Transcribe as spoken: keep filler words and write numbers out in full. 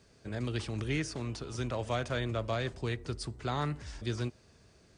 in Emmerich und Rees und sind auch weiterhin dabei, Projekte zu planen. Wir sind